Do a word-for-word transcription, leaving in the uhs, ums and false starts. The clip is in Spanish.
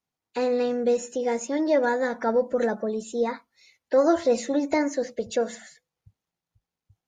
En la investigación llevada a cabo por la policía, todos resultan sospechosos.